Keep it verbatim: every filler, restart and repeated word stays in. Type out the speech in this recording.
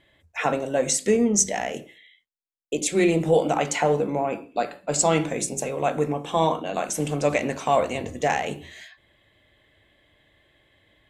having a low spoons day, it's really important that I tell them, right, like I signpost and say, or like with my partner, like sometimes I'll get in the car at the end of the day